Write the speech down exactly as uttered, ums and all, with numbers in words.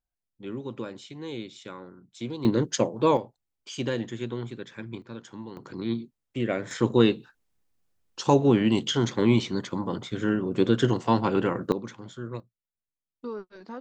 你如果短期内想即便你能找到替代你这些东西的产品，它的成本肯定必然是会超过于你正常运行的成本。其实我觉得这种方法有点儿得不偿失了。对，它